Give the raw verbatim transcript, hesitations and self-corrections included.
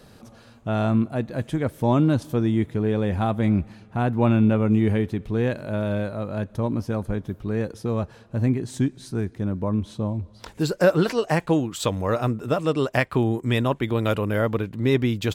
Um, I, I took a fondness for the ukulele, having had one and never knew how to play it. Uh, I, I taught myself how to play it, so I, I think it suits the kind of Burns songs. There's a little echo somewhere, and that little echo may not be going out on air, but it may be just